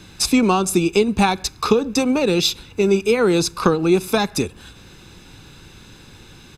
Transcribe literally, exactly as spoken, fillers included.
next few months, the impact could diminish in the areas currently affected.